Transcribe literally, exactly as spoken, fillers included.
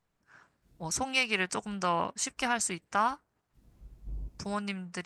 뭐, 속 얘기를 조금 더 쉽게 할 수 있다? 부모님들이